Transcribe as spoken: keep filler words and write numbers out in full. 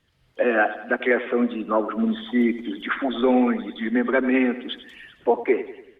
é, da criação de novos municípios, de fusões, de desmembramentos. Por quê?